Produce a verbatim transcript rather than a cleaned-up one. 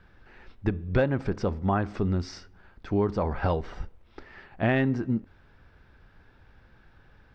the benefits of mindfulness towards our health. And